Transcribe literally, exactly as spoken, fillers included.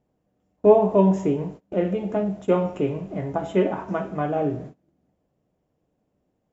Ho Hong Sing, Alvin Tan Cheong Kheng and Bashir Ahmad Mallal.